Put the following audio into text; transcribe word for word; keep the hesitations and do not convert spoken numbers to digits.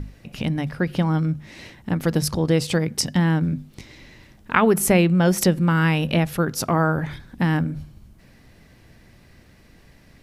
in the curriculum um, for the school district. Um, I would say most of my efforts are um,